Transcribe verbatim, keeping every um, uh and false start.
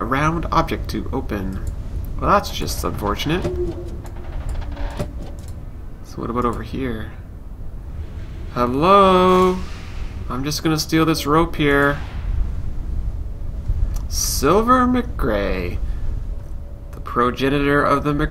A round object to open. Well, that's just unfortunate. So what about over here? Hello? I'm just gonna steal this rope here. Silver McGray, the progenitor of the